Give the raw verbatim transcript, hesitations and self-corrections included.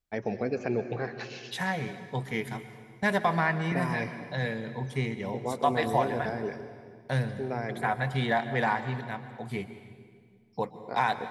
ไปผมก็จะสนุกมาก ใช่ โอเคครับ น่าจะประมาณนี้ไดนะครับ ้ เออ โอเค เดี๋ยว ผมว่าประstop มาณนี้ record เลน่ายไหม? ได้เลย เออ ได้ สิบสาม นาทีแล้ว เวลาที่นับ โอเค กด ได้ อ่า